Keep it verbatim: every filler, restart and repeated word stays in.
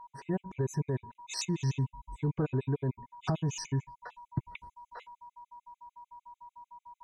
Fíjate en el sí y un paralelo en A S.